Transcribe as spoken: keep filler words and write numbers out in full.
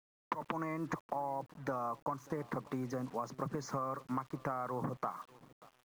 Proponent of the concept of design was Professor Makitaro Hota.